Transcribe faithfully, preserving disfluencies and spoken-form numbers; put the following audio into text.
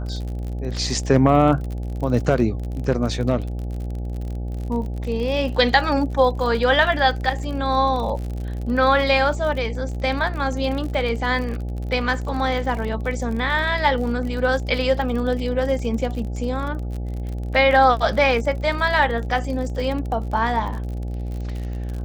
el sistema monetario internacional. Ok, cuéntame un poco. Yo la verdad casi no, no leo sobre esos temas, más bien me interesan temas como de desarrollo personal, algunos libros, he leído también unos libros de ciencia ficción, pero de ese tema la verdad casi no estoy empapada.